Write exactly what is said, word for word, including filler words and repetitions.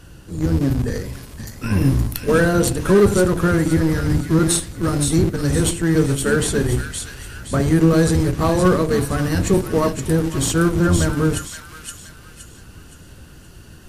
Union Day. Whereas Dakota Federal Credit Union roots run deep in the history of the Fair City by utilizing the power of a financial cooperative to serve their members